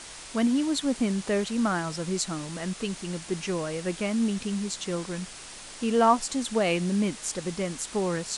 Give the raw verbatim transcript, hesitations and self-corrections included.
When he was within thirty miles of his home, and thinking of the joy of again meeting his children, he lost his way in the midst of a dense forest.